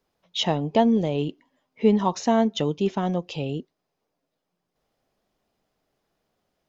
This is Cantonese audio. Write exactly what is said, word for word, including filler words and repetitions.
長庚理勸學生早啲返屋企